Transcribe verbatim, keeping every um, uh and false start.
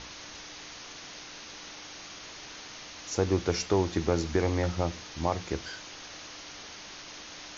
салют а что у тебя сбермега маркет